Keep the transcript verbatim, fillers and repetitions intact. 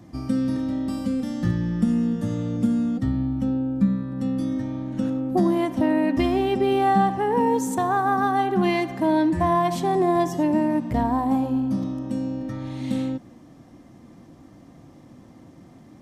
With her baby at her side, with compassion as her guide.